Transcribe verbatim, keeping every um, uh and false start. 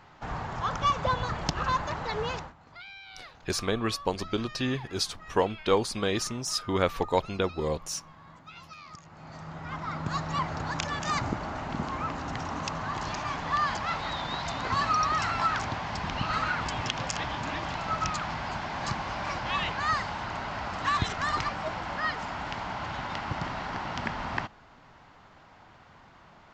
His main responsibility is to prompt those Masons who have forgotten their words.